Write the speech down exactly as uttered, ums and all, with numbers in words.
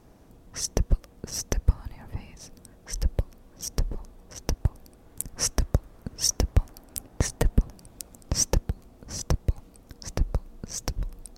Stipple, stipple on your face. Stipple, stipple, stipple. Stipple, stipple, stipple. Stipple, stipple, stipple, stipple.